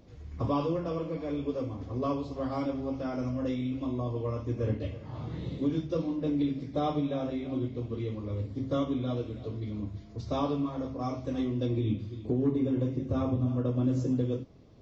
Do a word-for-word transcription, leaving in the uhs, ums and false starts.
അപ്പൊ അതുകൊണ്ട് അവർക്കൊക്കെ അത്ഭുതമാണ്. അല്ലാഹു സുബ്ഹാനഹു വ തആല നമ്മുടെ ഇൽമ അല്ലാഹു വളർത്തി തരട്ടെ. ഗുരുത്വമുണ്ടെങ്കിൽ കിതാബില്ലാതെ ഇൽമ കിട്ടും. പ്രിയമുള്ളവർ, കിതാബില്ലാതെ കിട്ടും ഇൽമ. ഉസ്താദുമാരുടെ പ്രാർത്ഥനയുണ്ടെങ്കിൽ കോടികളുടെ കിതാബ് നമ്മുടെ മനസ്സിന്റെ